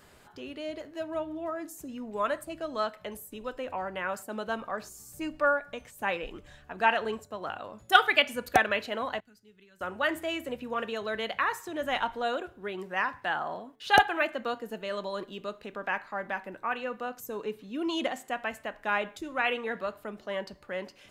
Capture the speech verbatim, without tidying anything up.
updated the rewards, so you want to take a look and see what they are now. Some of them are super exciting. I've got it linked below. Don't forget to subscribe to my channel. I post new videos on Wednesdays, and if you want to be alerted as soon as I upload, ring that bell. Shut Up and Write the Book is available in ebook, paperback, hardback, and audiobook, so if you need a step-by-step guide to writing your book from plan to print,